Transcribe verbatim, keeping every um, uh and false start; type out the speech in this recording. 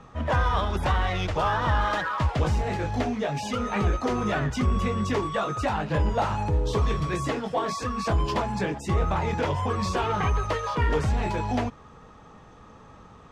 倒栽花。我亲爱的姑娘，心爱的姑娘，今天就要嫁人啦！手里捧着鲜花，身上穿着洁白的婚纱。我亲爱的姑娘。